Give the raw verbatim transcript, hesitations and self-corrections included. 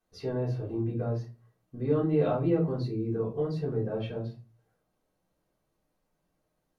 Naciones Olímpicas, Biondi había conseguido once medallas